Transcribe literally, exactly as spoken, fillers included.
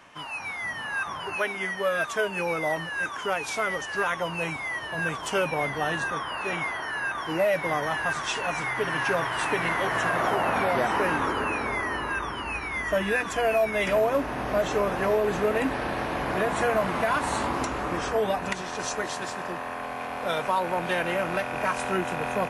When you uh, turn the oil on, it creates so much drag on the on the turbine blades that the the air blower has a, has a bit of a job spinning up to the full yeah. speed. So you then turn on the oil, make sure that the oil is running. You then turn on the gas, which all that does is just switch this little uh, valve on down here and let the gas through to the front